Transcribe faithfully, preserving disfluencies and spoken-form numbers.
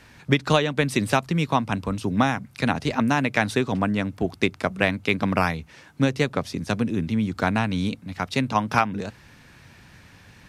Bitcoin ยังเป็นสินทรัพย์ที่มีความผันผวนสูงมากขณะที่อำนาจในการซื้อของมันยังผูกติดกับแรงเก็งกำไรเมื่อเทียบกับสินทรัพย์อื่นๆที่มีอยู่ก่อนหน้านี้นะครับเช่นทองคำหรือ